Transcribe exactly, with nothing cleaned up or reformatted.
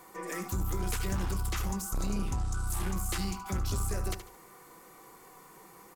Ey, du würdest gerne, doch du kommst nie zu dem Sieg, Punches, ja, das